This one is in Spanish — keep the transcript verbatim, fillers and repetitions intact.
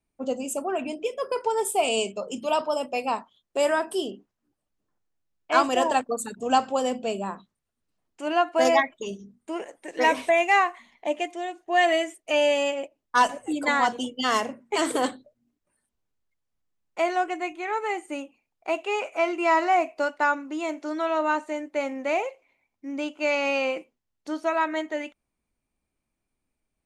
Muchas te dice, bueno, yo entiendo que puede ser esto y tú la puedes pegar, pero aquí, ah, mira otra cosa, tú la puedes pegar. Tú la puedes, ¿pega qué? Tú, tú, la pega es que tú puedes eh, atinar. Como atinar. Es lo que te quiero decir, es que el dialecto también tú no lo vas a entender, ni que tú solamente di